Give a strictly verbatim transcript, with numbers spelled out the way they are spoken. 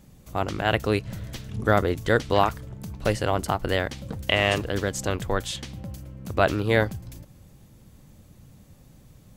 automatically. Grab a dirt block, place it on top of there, and a redstone torch, a button here.